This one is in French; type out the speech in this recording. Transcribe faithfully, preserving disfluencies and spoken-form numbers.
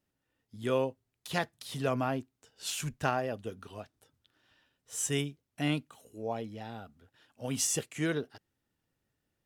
il y a quatre kilomètres sous terre de grottes. C'est incroyable. On y circule